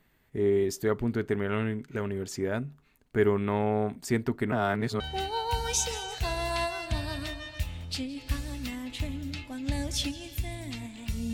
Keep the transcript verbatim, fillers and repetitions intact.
Eh, estoy a punto de terminar la, uni- la universidad, pero no siento que nada en eso.